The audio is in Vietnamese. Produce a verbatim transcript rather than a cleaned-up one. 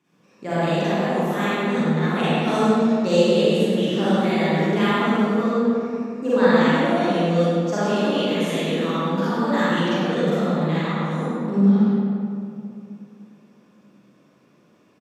Rồi để cho cái profile của mình nó đẹp hơn, dễ dàng xin việc hơn hay là lương cao hơn, vân vân. Nhưng mà lại có rất là nhiều người sau khi tốt nghiệp thạc sĩ họ cũng không có làm việc trong cái lĩnh vực mà mình đã học nữa. Đúng rồi.